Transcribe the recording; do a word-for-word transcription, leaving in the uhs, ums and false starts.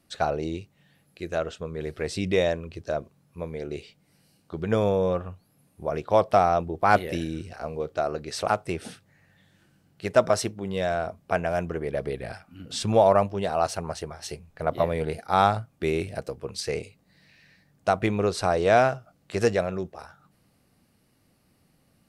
sekali. Kita harus memilih presiden, kita memilih gubernur, wali kota, bupati, yeah. anggota legislatif. Kita pasti punya pandangan berbeda-beda. Hmm. Semua orang punya alasan masing-masing. Kenapa yeah. memilih A, B, ataupun C. Tapi menurut saya, kita jangan lupa.